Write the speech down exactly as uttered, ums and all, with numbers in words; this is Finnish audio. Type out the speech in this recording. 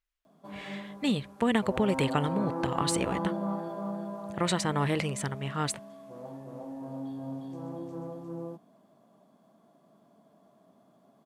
Niin, voidaanko politiikalla muuttaa asioita? Rosa sanoo Helsingin Sanomien haastattelussa.